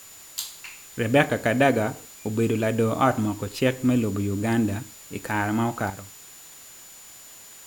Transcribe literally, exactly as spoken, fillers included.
Rebecca Kadaga obedo lado ot moko cik me lobo Uganda i kare ma okato.